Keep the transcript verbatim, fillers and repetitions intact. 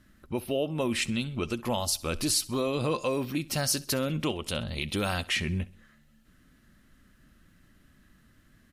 before motioning with the grasper to spur her overly taciturn daughter into action.